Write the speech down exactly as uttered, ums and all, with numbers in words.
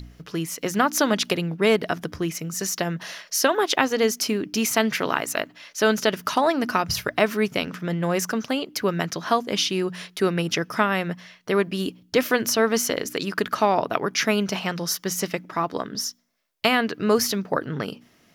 the police is not so much getting rid of the policing system so much as it is to decentralize it. So instead of calling the cops for everything from a noise complaint to a mental health issue to a major crime, there would be different services that you could call that were trained to handle specific problems. And most importantly,